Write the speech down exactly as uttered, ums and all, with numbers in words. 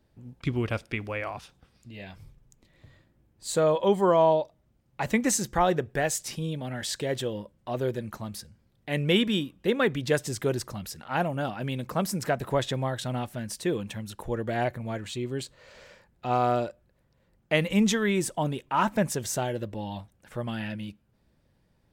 people would have to be way off. Yeah. So overall, I think this is probably the best team on our schedule other than Clemson. And maybe they might be just as good as Clemson. I don't know. I mean, Clemson's got the question marks on offense too in terms of quarterback and wide receivers. Uh, and injuries on the offensive side of the ball for Miami